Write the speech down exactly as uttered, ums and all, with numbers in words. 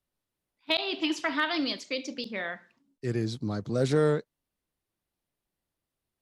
Hey, thanks for having me. It's great to be here. It is my pleasure.